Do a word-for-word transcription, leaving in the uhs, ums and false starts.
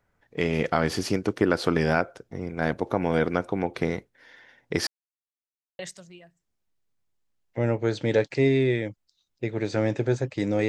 Eh, a veces siento que la soledad en la época moderna como que es estos días. Bueno, pues mira que, que curiosamente pues aquí no hay